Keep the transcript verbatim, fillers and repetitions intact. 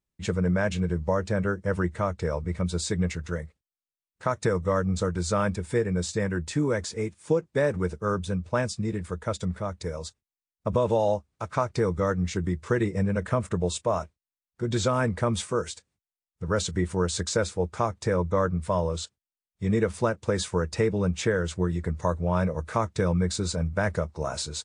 of an imaginative bartender, every cocktail becomes a signature drink. Cocktail gardens are designed to fit in a standard two by eight foot bed with herbs and plants needed for custom cocktails. Above all, a cocktail garden should be pretty and in a comfortable spot. Good design comes first. The recipe for a successful cocktail garden follows. You need a flat place for a table and chairs where you can park wine or cocktail mixes and backup glasses.